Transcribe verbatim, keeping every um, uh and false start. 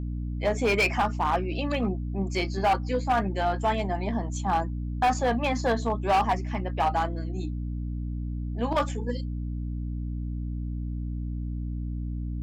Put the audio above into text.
而且也得看法语，因为你你自己知道，就算你的专业能力很强，但是面试的时候主要还是看你的表达能力。如果除非